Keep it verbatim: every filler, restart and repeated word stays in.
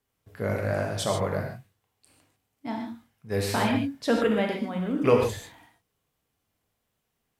uh, zou worden. Ja, dus, fijn. Zo kunnen wij dit mooi doen. Klopt.